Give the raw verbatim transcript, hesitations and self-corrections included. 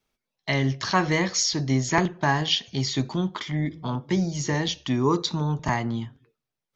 Elle traverse des alpages et se conclut en paysage de haute montagne.